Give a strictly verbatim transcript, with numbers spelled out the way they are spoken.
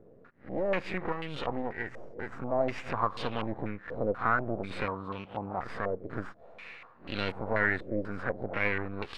Yeah, a few games. I mean, it's, it's nice to have someone who can kind of handle themselves on, on that side, because, you know, for various reasons, Hector Bellerin looks